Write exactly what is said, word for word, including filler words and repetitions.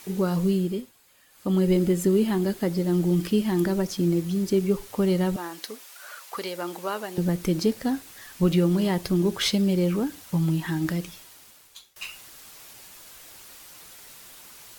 Gwahwire omwebembezi w'ihanga akagira ngu nk'ihanga bakiine bingi ebyokukorera abantu kureeba ngu baba nibategeka buri omwe yatunga okushemererwa omu ihanga rye.